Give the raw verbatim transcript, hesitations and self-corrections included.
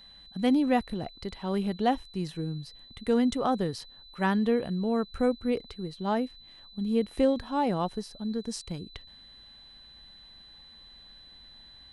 and then he recollected how he had left these rooms to go into others, grander and more appropriate to his life, when he had filled high office under the state.